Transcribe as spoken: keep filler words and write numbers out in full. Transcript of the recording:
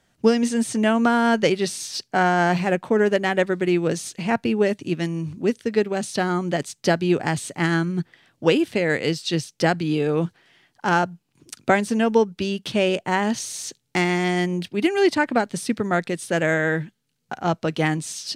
Williams-Sonoma, they just uh, had a quarter that not everybody was happy with, even with the good West Elm. That's W S M. Wayfair is just W. Uh, Barnes and Noble, B K S. And we didn't really talk about the supermarkets that are up against